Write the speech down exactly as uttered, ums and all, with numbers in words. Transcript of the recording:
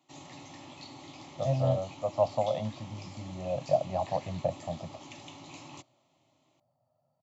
Dat, uh, dat was wel eentje die, die, uh, ja, die had wel impact, vond ik.